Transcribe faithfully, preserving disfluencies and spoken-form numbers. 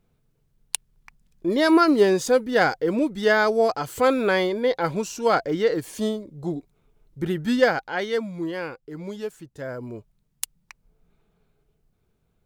Nneɛma mmiɛnsa bi a emu biara wɔ afannan ne ahosuo a ɛyɛ fi gu biribi a ayɛ mua a emu yɛ fitaa mu.